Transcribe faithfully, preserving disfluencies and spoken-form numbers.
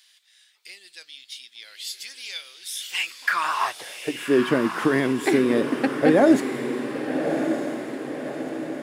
In the W T V R studios. Thank God. It's really trying to cram sing it. I mean, that was